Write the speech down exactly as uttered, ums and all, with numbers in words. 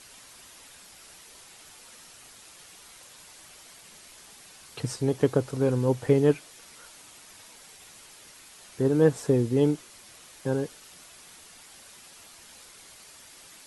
Kesinlikle katılıyorum. O peynir benim en sevdiğim, yani